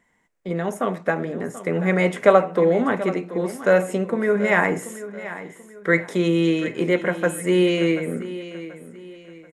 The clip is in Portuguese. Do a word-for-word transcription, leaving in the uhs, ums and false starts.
E não são vitaminas. Tem um remédio que ela toma que ele custa cinco mil reais. Porque ele é para fazer